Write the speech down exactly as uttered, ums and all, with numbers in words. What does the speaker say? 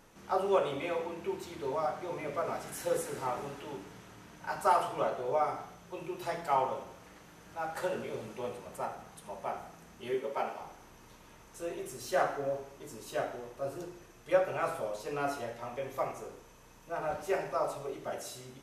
啊，如果你没有温度计的话，又没有办法去测试它温度，啊，炸出来的话温度太高了，那客人有很多人怎么炸？怎么办？也有一个办法，这一直下锅，一直下锅，但是不要等它熟，先拿起来旁边放着，让它降到差不多一百七、